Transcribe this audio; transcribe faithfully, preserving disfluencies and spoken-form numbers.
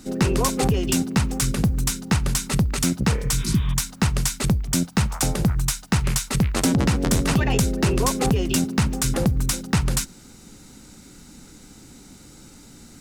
Tengo Ugeri. Por ahí tengo Ugeri.